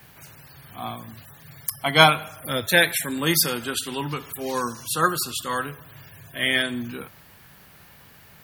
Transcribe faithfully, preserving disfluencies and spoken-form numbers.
Um, I got a text from Lisa just a little bit before services started, and